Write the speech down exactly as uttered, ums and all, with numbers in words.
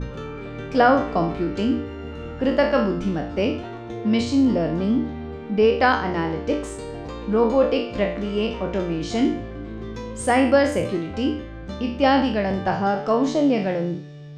cloud computing, ಕೃತಕ ಬುದ್ಧಿಮತ್ತೆ, machine learning, data analytics, robotic ಪ್ರಕ್ರಿಯೆ ಆಟೋಮೇಷನ್, ಸೈಬರ್ ಸೆಕ್ಯುರಿಟಿ ಇತ್ಯಾದಿಗಳಂತಹ ಕೌಶಲ್ಯಗಳನ್ನು